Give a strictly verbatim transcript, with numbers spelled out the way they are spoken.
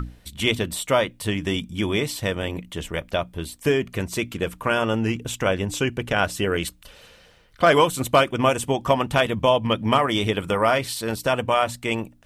jetted straight to the U S, having just wrapped up his third consecutive crown in the Australian Supercar Series. Clay Wilson spoke with motorsport commentator Bob McMurray ahead of the race and started by asking